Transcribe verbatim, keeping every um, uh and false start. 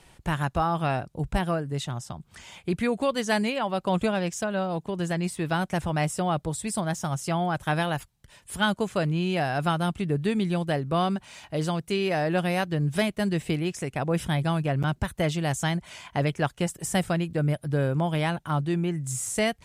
par rapport euh, aux paroles des chansons. Et puis, au cours des années, on va conclure avec ça, là, au cours des années suivantes, la formation a poursuivi son ascension à travers la francophonie, euh, vendant plus de deux millions d'albums. Ils ont été euh, lauréats d'une vingtaine de Félix. Les Cowboys Fringants ont également partagé la scène avec l'Orchestre symphonique de, de Montréal en deux mille dix-sept.